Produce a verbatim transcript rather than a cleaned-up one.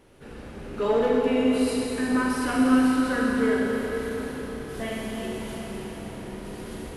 Golden goose and my sunglasses are dim. Thank you.